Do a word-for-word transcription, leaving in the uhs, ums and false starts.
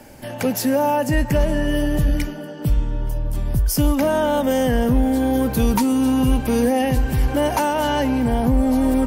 कुछ आज कल सुबह मैं हूँ, तू धूप है, मैं आई ना हूँ।